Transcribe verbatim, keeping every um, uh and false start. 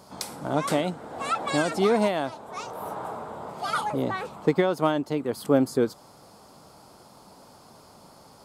Okay. Now what do you have? Yeah. The girls want to take their swimsuits.